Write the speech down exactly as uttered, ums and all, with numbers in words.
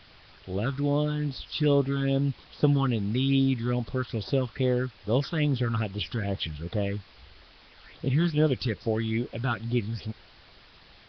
loved ones, children, someone in need, your own personal self-care. Those things are not distractions, okay? And here's another tip for you about getting some